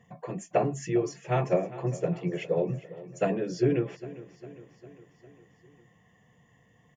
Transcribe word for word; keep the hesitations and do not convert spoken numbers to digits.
Constantius' Vater Konstantin gestorben, seine Söhne